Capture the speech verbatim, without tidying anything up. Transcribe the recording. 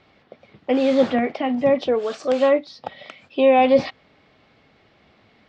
and use a dirt tag darts or whistler darts. Here I just